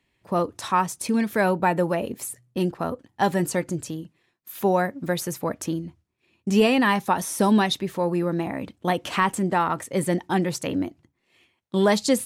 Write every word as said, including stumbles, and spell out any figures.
quote, tossed to and fro by the waves, end quote, of uncertainty, four verses fourteen. D A and I fought so much before we were married, like cats and dogs is an understatement. Let's just